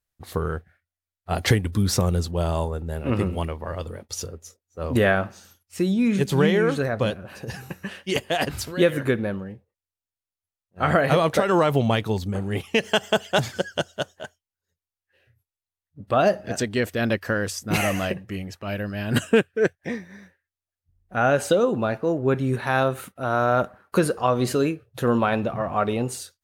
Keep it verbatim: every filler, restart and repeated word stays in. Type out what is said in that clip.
for uh, Train to Busan as well, and then I mm-hmm. think one of our other episodes. So yeah, so you it's you rare, usually have but yeah, it's rare. You have a good memory. All right, I'm, I'm trying to rival Michael's memory. But it's a gift and a curse, not unlike being Spider-Man. uh, so, Michael, what do you have? Because uh, obviously, to remind our audience,